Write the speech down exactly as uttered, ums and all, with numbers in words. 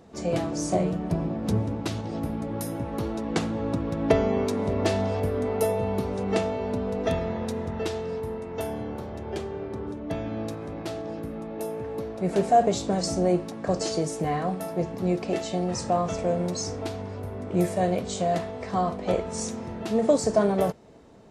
T L C. We've refurbished most of the cottages now with new kitchens, bathrooms, new furniture, carpets, and we've also done a lot